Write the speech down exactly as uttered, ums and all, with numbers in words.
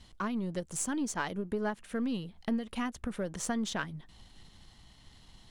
I knew that the sunny side would be left for me, and that cats prefer the sunshine.